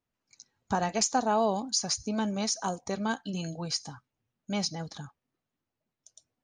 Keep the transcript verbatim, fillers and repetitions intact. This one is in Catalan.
Per aquesta raó s'estimen més el terme lingüista, més neutre.